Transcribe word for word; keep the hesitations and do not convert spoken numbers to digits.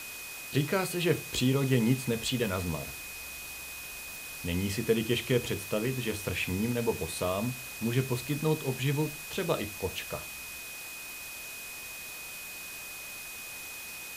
Říká se, že v přírodě nic nepřijde nazmar. Není si tedy těžké představit, že stršním nebo posám může poskytnout obživu třeba i kočka.